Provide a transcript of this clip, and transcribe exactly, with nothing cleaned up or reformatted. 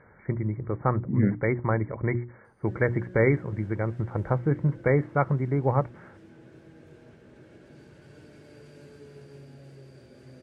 Ich finde die nicht interessant. Und mhm. Space meine ich auch nicht so Classic Space und diese ganzen fantastischen Space-Sachen, die Lego hat.